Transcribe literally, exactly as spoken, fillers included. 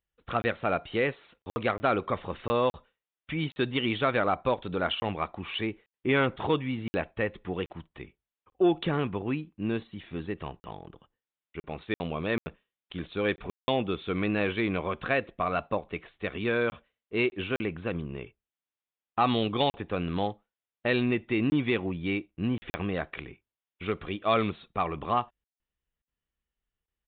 traversa la pièce, regarda le coffre-fort, puis se dirigea vers la porte de la chambre à coucher et introduisit la tête pour écouter. Aucun bruit ne s'y faisait entendre. Je pensais en moi-même qu'il serait prudent de se ménager une retraite par la porte extérieure, et je l'examinai. À mon grand étonnement, elle n'était ni verrouillée ni fermée à clé. Je pris Holmes par le bras